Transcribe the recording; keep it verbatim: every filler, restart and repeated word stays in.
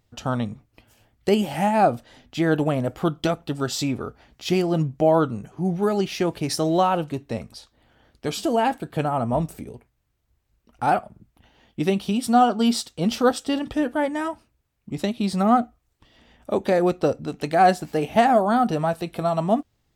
returning. They have Jared Wayne, a productive receiver. Jalen Barden, who really showcased a lot of good things. They're still after Kanata Mumfield. I don't. You think he's not at least interested in Pitt right now? You think he's not? Okay, with the, the, the guys that they have around him, I think Kanata Mumfield